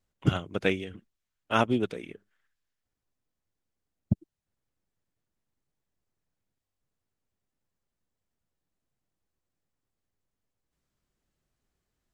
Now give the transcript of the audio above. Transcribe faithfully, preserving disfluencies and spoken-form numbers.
हाँ बताइए। आप ही बताइए।